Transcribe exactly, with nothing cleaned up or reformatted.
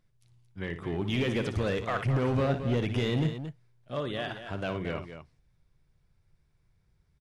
Very cool. You guys got to play Ark Nova yet again. Oh, yeah. How'd that one go?